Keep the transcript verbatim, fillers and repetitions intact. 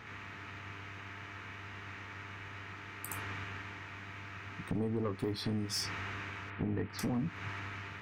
Okay, maybe locations index one.